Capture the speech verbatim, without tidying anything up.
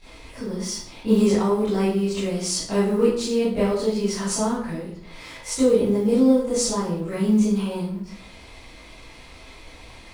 Nicholas, in his old lady's dress, over which he had belted his hussar coat, stood in the middle of the sleigh, reins in hand.